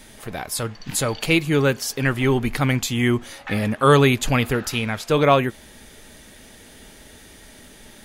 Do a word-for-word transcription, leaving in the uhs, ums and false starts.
for that. So so Kate Hewlett's interview will be coming to you in early twenty thirteen. I've still got all your